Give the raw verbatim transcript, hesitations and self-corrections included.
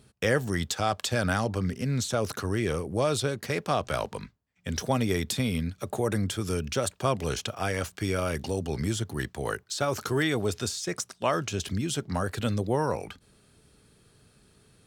Every top ten album in South Korea was a K-pop album. In twenty eighteen, according to the just-published I F P I Global Music Report, South Korea was the sixth largest music market in the world.